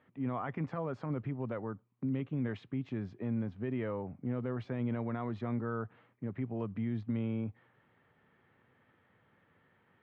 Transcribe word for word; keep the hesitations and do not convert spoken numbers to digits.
You know, I can tell that some of the people that were making their speeches in this video, you know, they were saying, you know, when I was younger, you know, people abused me.